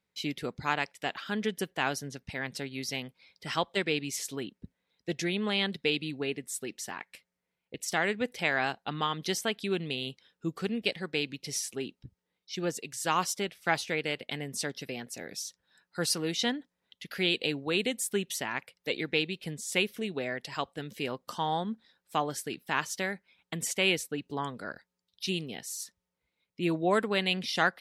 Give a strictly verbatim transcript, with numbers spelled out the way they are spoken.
you to a product that hundreds of thousands of parents are using to help their babies sleep, the Dreamland Baby Weighted Sleep Sack. It started with Tara, a mom just like you and me, who couldn't get her baby to sleep. She was exhausted, frustrated, and in search of answers. Her solution? To create a weighted sleep sack that your baby can safely wear to help them feel calm, fall asleep faster, and stay asleep longer. Genius. The award-winning Shark